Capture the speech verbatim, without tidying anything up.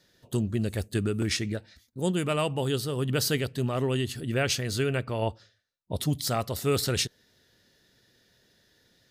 tudunk mind a kettőből bőséggel. Gondolj bele abba, hogy, az, hogy beszélgettünk már róla, hogy egy, egy versenyzőnek a, a cuccát, a felszerelés